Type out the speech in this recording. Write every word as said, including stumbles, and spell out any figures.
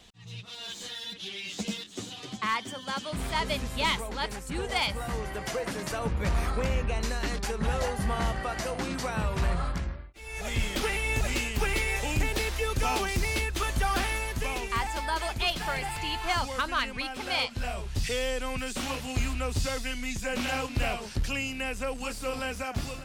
Add to level seven. Yes, let's do this. The prison's open. We ain't got nothing to lose, motherfucker. We rollin'. Win, win, and if you going in, put your hands in. Add to level eight for a steep hill. Come on, recommit. Head on a swivel, you know serving me's a no-no. Clean as a whistle as I pull.